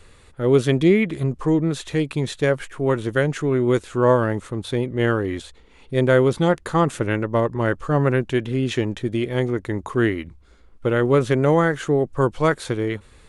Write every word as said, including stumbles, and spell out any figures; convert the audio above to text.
I was indeed in prudence taking steps towards eventually withdrawing from Saint Mary's, and I was not confident about my permanent adhesion to the Anglican creed. But I was in no actual perplexity,